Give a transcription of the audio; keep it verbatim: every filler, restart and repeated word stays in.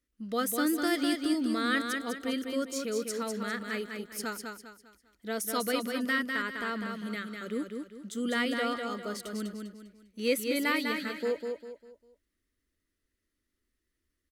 वसन्त ऋतु March अप्रिलको छेउछाउमा आइपुग्छ र सबैभन्दा ताता महिनाहरू जुलाई र अगस्ट हुन्। यसबेला यहाँको